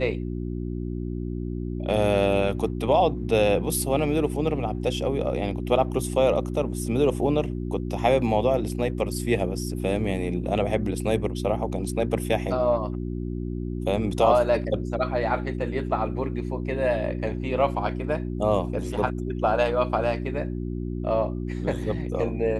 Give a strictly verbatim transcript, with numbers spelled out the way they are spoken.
ايه. آه كنت بقعد آه، بص، هو انا ميدل اوف اونر ما لعبتهاش قوي، آه، يعني كنت بلعب كروس فاير اكتر، بس ميدل اوف اونر كنت حابب موضوع السنايبرز فيها، بس فاهم يعني ال- انا بحب السنايبر بصراحه، وكان السنايبر فيها حلو. اه فاهم، بتقعد اه لا كان تفكر. بصراحة عارف انت اللي يطلع على البرج فوق كده، كان في رفعة كده، اه كان في حد بالظبط. بيطلع عليها يقف عليها كده. اه بالظبط اه. كان